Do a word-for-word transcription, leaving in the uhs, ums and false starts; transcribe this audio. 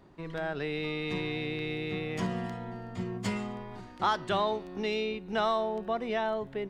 Belly, I don't need nobody helping